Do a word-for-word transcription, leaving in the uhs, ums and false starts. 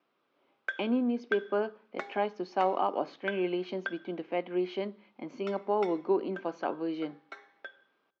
Any newspaper that tries to sour up or strain relations between the Federation and Singapore will go in for subversion.